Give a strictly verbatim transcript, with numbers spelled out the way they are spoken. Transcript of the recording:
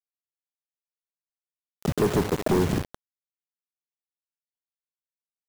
Кто ты такой?